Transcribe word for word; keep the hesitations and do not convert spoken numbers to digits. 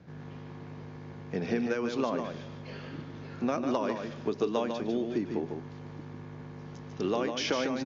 In him there was life, and that life was the light of all people. The light shines